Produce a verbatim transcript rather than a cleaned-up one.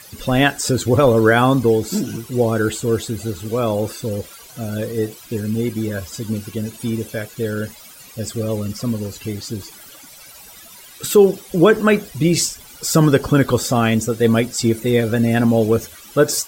plants as well around those mm-hmm. water sources as well. So uh, it, there may be a significant feed effect there as well in some of those cases. So what might be some of the clinical signs that they might see if they have an animal with, let's